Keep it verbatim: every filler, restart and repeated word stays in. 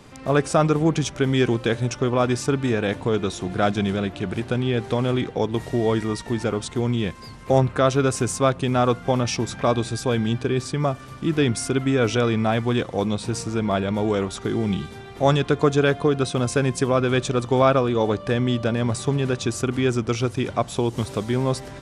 Aleksandar Vučić, premijer u tehničkoj vladi Srbije, rekao je da su građani Velike Britanije doneli odluku o izlasku iz Europske unije. On kaže da se svaki narod ponaša u skladu sa svojim interesima i da im Srbija želi najbolje odnose sa zemaljama u Europskoj uniji. On je također rekao i da su na sednici vlade već razgovarali o ovoj temi i da nema sumnje da će Srbija zadržati apsolutnu stabilnost